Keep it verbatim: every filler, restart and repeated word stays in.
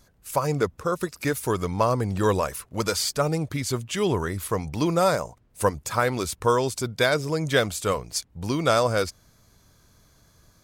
Find the perfect gift for the mom in your life with a stunning piece of jewelry from Blue Nile. From timeless pearls to dazzling gemstones, Blue Nile has